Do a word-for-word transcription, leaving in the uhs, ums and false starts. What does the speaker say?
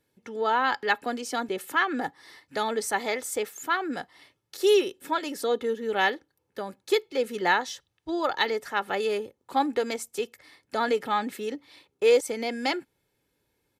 Toi, la condition des femmes dans le Sahel, ces femmes qui font l'exode rural, donc quittent les villages pour aller travailler comme domestiques dans les grandes villes. Et ce n'est même